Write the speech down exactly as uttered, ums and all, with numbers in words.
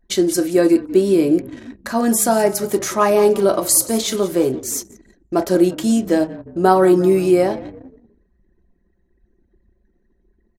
of yogic being coincides with the triangular of special events, Matariki, the Maori New Year,